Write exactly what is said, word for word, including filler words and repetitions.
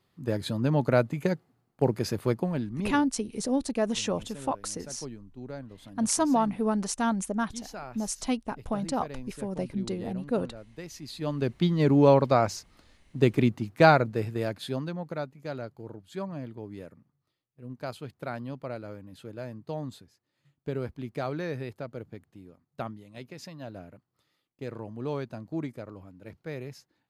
de Acción Democrática porque se fue con el miedo. The county is altogether short of foxes, and someone who understands the matter must take that point up before they can do any good. La decisión de Piñerúa Ordaz de criticar desde Acción Democrática la corrupción en el gobierno. Era un caso extraño para la Venezuela de entonces, pero explicable desde esta perspectiva. También hay que señalar que Rómulo Betancourt y Carlos Andrés Pérez